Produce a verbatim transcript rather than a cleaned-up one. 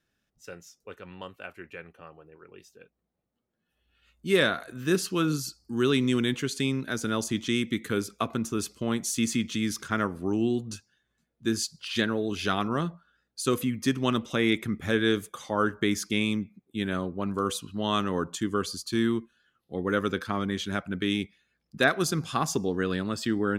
since like a month after Gen Con when they released it. Yeah, this was really new and interesting as an L C G because up until this point, C C Gs kind of ruled this general genre. So if you did want to play a competitive card-based game, you know, one versus one or two versus two or whatever the combination happened to be, that was impossible really, unless you were